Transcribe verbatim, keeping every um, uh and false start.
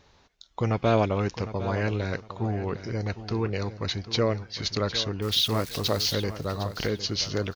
Kuna päeval võitleb oma jälle Kuu ja Neptuuni opositsioon, siis tuleks sul just suhete osas säilitada konkreetsus ja selgus.